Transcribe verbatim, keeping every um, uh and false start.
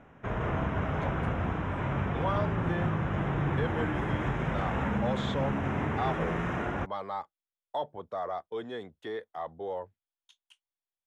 Nwanne emerighị na ọsọ ahụ mana ọ pụtara onye nke abụọ.